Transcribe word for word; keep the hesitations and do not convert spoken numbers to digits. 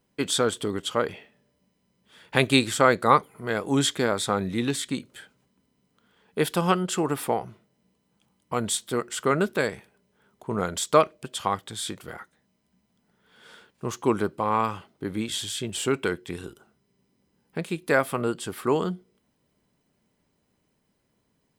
et så et stykke træ. Han gik så i gang med at udskære sig en lille skib. Efterhånden tog det form, og en skønne dag kunne han stolt betragte sit værk. Nu skulle det bare bevise sin sødygtighed. Han gik derfor ned til floden